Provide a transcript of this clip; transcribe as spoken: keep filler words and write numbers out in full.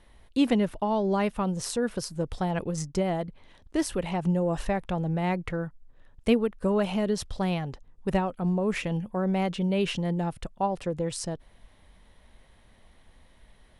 Even if all life on the surface of the planet was dead, this would have no effect on the Magter. They would go ahead as planned, without emotion or imagination enough to alter their set.